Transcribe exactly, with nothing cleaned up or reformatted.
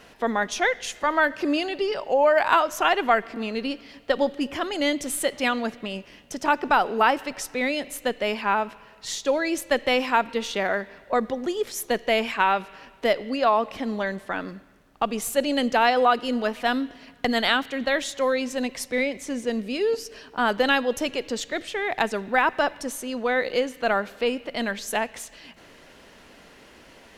from our church, from our community, or outside of our community that will be coming in to sit down with me to talk about life experience that they have, stories that they have to share, or beliefs that they have that we all can learn from. I'll be sitting and dialoguing with them, and then after their stories and experiences and views, uh, then I will take it to Scripture as a wrap-up to see where it is that our faith intersects